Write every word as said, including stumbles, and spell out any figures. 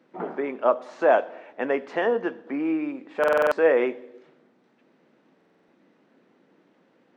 being upset. And they tended to be, shall I say,